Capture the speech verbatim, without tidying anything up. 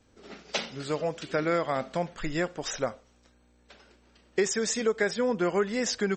Nous aurons tout à l'heure un temps de prière pour cela. Et c'est aussi l'occasion de relier ce que nous